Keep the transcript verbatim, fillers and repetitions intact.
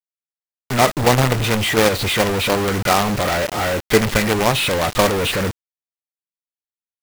not one hundred percent sure if the shuttle was already down, but I, I didn't think it was, so I thought it was going to